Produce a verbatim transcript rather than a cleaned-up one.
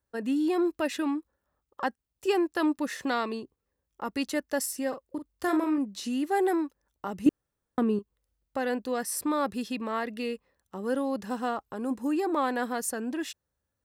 मदीयं पशुम् अत्यन्तं पुष्णामि, अपि च तस्य उत्तमं जीवनम् अभिलषामि, परन्तु अस्माभिः मार्गे अवरोधः अनुभूयमानः सन्दृश्यते।